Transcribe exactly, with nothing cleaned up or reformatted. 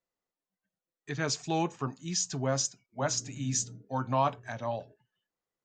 It has flowed from east to west, west to east, or not at all.